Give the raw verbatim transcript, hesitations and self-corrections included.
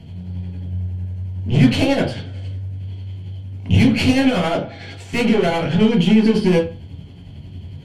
You can't. You cannot figure out who Jesus is